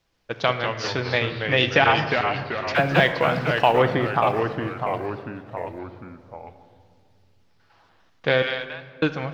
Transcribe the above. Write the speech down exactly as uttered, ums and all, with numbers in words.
专门吃哪哪一家川菜馆，跑过去跑过去跑过去跑过去跑。对对对，这怎么